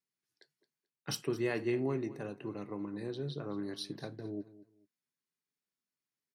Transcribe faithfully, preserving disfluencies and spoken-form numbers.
Estudià llengua i literatura romaneses a la Universitat de Buc.